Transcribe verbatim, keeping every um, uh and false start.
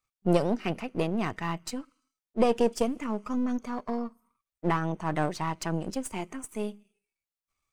Những hành khách đến nhà ga trước, để kịp chuyến tàu không mang theo ô, đang thò đầu ra trong những chiếc xe taxi.